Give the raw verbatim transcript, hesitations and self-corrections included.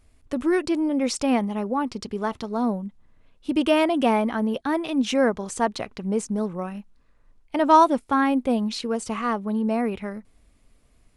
The brute didn't understand that I wanted to be left alone. He began again on the unendurable subject of Miss Milroy, and of all the fine things she was to have when he married her.